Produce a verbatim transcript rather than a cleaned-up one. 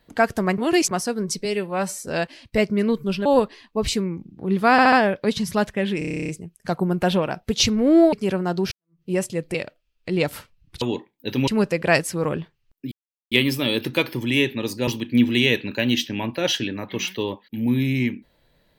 Как там антиморейсм, особенно теперь у вас пять минут нужно. В общем, у Льва очень сладкая жизнь, как у монтажера. Почему неравнодушен, если ты Лев? Это может... Почему это играет свою роль? Я не знаю, это как-то влияет на разговор, может быть, не влияет на конечный монтаж или на то, что мы